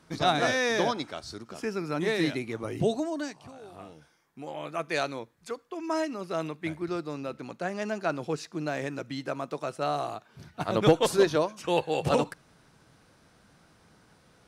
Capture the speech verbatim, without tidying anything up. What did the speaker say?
どうにかするから。清作さんについていけばいい。僕もね今日もうだってあのちょっと前のさあのピンク・ロイドになっても大概なんかあの欲しくない変なビー玉とかさあのボックスでしょ。そう。